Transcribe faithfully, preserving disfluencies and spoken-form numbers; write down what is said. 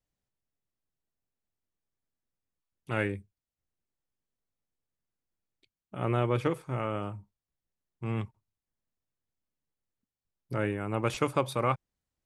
اي، انا بشوفها. مم. اي، انا بشوفها بصراحة.